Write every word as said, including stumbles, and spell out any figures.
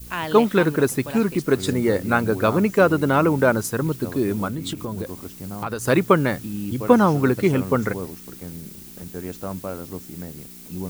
அக்கவுண்ட்ல இருக்கிற செக்யூரிட்டி பிரச்சனையை நாங்க கவனிக்காததுனால உண்டான சிரமத்துக்கு மன்னிச்சுக்கோங்க. அதை சரி பண்ண இப்ப நான் உங்களுக்கு ஹெல்ப் பண்றேன்.